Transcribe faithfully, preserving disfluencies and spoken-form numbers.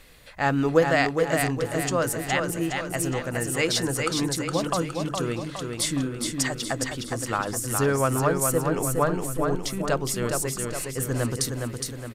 Um, whether um, whether as an individual, as a family, as an organisation, as a community, what are you doing to, to touch other people's lives? zero one one seven one four two zero zero six is the number to the number to the number.